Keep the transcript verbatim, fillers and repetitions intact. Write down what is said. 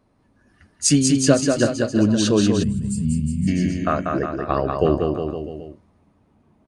資質一般雖微，遇壓力爆煲